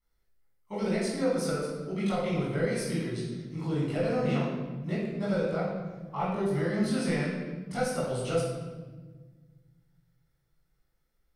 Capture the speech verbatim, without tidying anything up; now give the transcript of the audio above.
Over the next few episodes, we'll be talking with various speakers, including Kevin O'Neill, Nick Navarrete, Oddbird's Miriam Suzanne, Test Double's Justin